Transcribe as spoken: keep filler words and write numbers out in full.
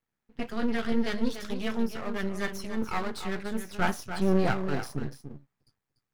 Mitbegründerin der Nichtregierungsorganisation Our Children's Trust Julia Olson.